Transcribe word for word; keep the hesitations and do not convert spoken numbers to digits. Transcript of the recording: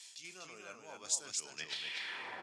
Continuano la nuova stagione.